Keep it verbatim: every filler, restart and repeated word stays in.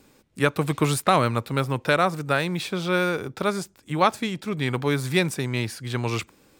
ja to wykorzystałem, natomiast no teraz wydaje mi się, że teraz jest i łatwiej i trudniej, no bo jest więcej miejsc, gdzie możesz